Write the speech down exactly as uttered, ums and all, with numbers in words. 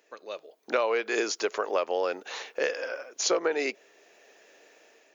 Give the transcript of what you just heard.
different level. No, it is different level. And uh, so many